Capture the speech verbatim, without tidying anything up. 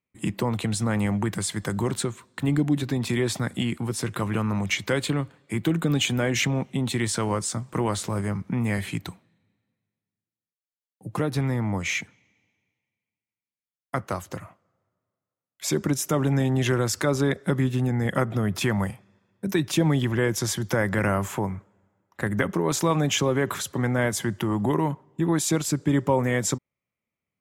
и тонким знанием быта святогорцев, книга будет интересна и воцерковленному читателю, и только начинающему интересоваться православием неофиту. Украденные мощи. От автора. Все представленные ниже рассказы объединены одной темой. Этой темой является Святая гора Афон. Когда православный человек вспоминает Святую гору, его сердце переполняется